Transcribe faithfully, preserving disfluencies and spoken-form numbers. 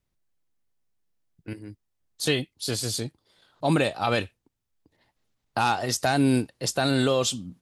Ujú. Sí, sí, sí, sí. Hombre, a ver, ah, están, están los